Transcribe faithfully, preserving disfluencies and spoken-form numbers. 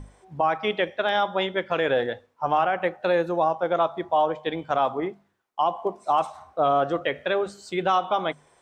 बाकी ट्रैक्टर हैं आप वहीं पे खड़े रह गए। हमारा ट्रैक्टर है जो वहाँ पे अगर आपकी पावर स्टीयरिंग खराब हुई, आपको आप जो ट्रैक्टर है वो सीधा आपका